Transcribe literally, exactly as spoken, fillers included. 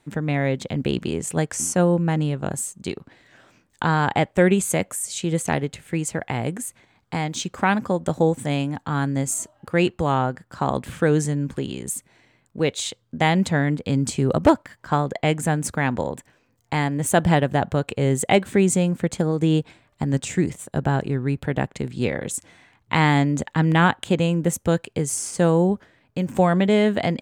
for marriage and babies, like so many of us do. Uh, at thirty-six, she decided to freeze her eggs, and she chronicled the whole thing on this great blog called Frozen Please, which then turned into a book called Eggs Unscrambled. And the subhead of that book is Egg Freezing, Fertility, and the Truth About Your Reproductive Years. And I'm not kidding. This book is so informative and